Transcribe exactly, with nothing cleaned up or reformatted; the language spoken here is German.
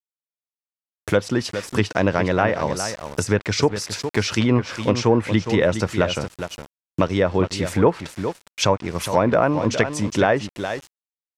Plötzlich bricht eine Rangelei aus. Es wird geschubst, geschrien und schon fliegt die erste Flasche. Maria holt tief Luft, schaut ihre Freunde an und steckt sie gleich